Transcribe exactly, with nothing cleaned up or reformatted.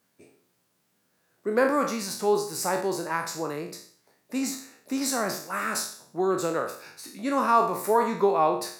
Remember what Jesus told his disciples in Acts one eight? These, these are his last words on earth. You know how before you go out,